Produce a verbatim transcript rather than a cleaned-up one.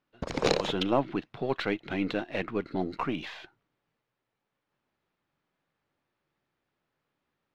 was in love with portrait painter Edward Moncrief.